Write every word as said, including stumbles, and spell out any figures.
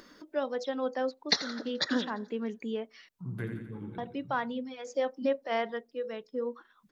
प्रवचन होता है उसको सुन के इतनी शांति मिलती है। बिल्कुल, और भी बिल्कुल। पानी में ऐसे अपने पैर रख के बैठे हो,